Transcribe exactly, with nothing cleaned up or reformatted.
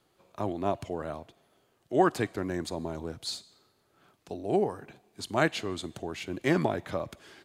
I will not pour out, or take their names on my lips. The Lord is my chosen portion and my cup.